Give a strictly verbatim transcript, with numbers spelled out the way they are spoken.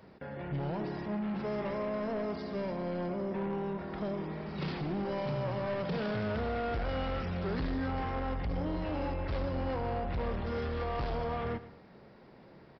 मौसम जरा सा रूठा हुआ है, सैयारा तू तो बदला।